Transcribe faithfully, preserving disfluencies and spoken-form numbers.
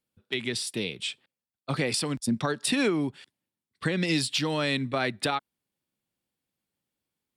biggest stage. Okay, so in part two, Prim is joined by Doc